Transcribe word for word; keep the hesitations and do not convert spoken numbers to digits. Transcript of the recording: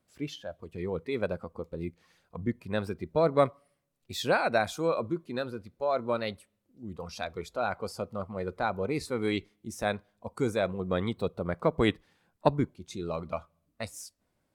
frissebb, hogyha jól tévedek, akkor pedig a Bükki Nemzeti Parkban, és ráadásul a Bükki Nemzeti Parkban egy újdonsággal is találkozhatnak majd a tábor résztvevői, hiszen a közelmúltban nyitotta meg kapuit a Bükki Csillagda. Ez